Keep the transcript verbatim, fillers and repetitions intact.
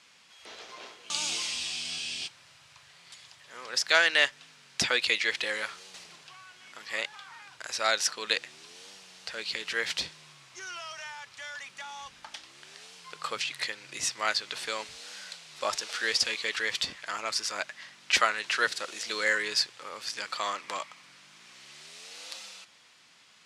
Oh, let's go in the Tokyo Drift area. Okay, that's what I just called it, Tokyo Drift. Of course you can, this reminds me of the film Fast and Furious Tokyo Drift, and I love just like trying to drift up these little areas. Obviously I can't, but